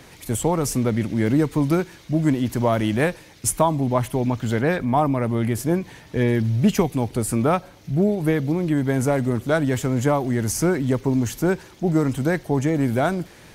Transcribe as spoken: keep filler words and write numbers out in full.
İşte sonrasında bir uyarı yapıldı. Bugün itibariyle İstanbul başta olmak üzere Marmara bölgesinin birçok noktasında bu ve bunun gibi benzer görüntüler yaşanacağı uyarısı yapılmıştı. Bu görüntüde Kocaeli'den